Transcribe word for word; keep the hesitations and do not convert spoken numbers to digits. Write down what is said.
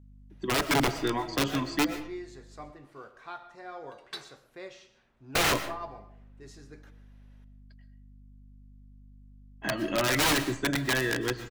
تبعت لي بس ما حصلش نصيب. It's something for a cocktail or a piece of fish. No problem. This is the. أنا جاي لك السنة الجاية يا باشا.